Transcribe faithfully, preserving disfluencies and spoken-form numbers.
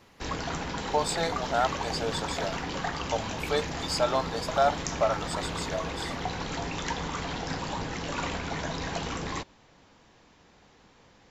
Posee una amplia sede social, con bufet y salón de estar para los asociados.